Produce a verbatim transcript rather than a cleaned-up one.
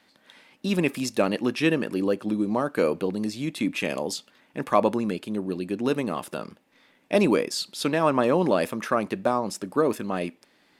Even if he's done it legitimately like Louis Marco, building his YouTube channels, and probably making a really good living off them. Anyways, so now in my own life I'm trying to balance the growth in my